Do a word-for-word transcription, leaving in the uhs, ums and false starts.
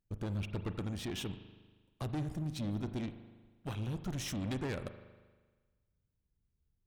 ത്തെ നഷ്ടപ്പെട്ടതിനു ശേഷം അദ്ദേഹത്തിന്റെ ജീവിതത്തിൽ വല്ലാത്തൊരു ശൂന്യതയാണ്.